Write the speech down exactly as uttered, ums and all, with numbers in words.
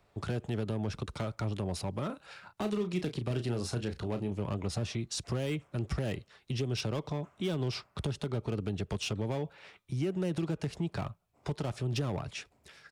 konkretnie wiadomość kod ka- każdą osobę, a drugi taki bardziej na zasadzie, jak to ładnie mówią anglosasi, spray and pray. Idziemy szeroko i Janusz, ktoś tego akurat będzie potrzebował. I jedna i druga technika potrafią działać.